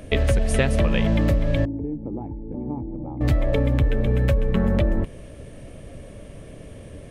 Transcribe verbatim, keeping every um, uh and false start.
it successfully.